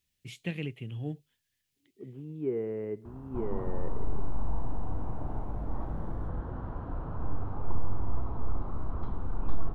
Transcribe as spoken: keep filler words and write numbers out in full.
اشتغلت هنا اهو. دي آه، دي آه،